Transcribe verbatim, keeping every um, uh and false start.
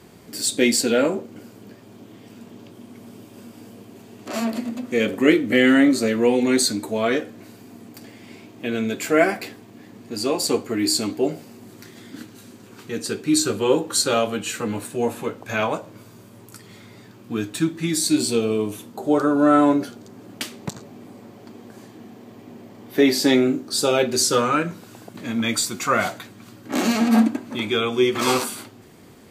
to space it out. They have great bearings, they roll nice and quiet. And then the track is also pretty simple. It's a piece of oak salvaged from a four foot pallet with two pieces of quarter round facing side to side, and makes the track. You got to leave enough